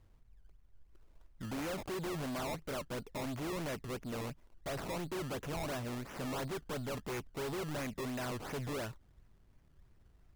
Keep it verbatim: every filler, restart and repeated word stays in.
D S P ਦੀ ਹਿਮਾਇਤ ਪ੍ਰਾਪਤ ਐਨ ਜੀ ਓ network ਨੇ ਐਸ ਐਨ ਪੀ ਬਚਾਉਣ ਰਾਹੀਂ ਸਮਾਜਿਕ ਪੱਧਰ ਤੇ ਕੋਵਿਡ ਨਾਈਨਟੀਨ ਨਾਲ ਸਿੱਝਿਆ।